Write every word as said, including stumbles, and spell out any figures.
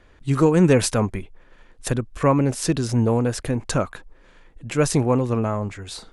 "You go in there, Stumpy," said a prominent citizen known as Kentuck, addressing one of the loungers.